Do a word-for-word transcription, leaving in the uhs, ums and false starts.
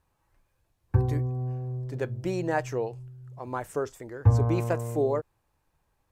to, to the B natural on my first finger. So B flat four,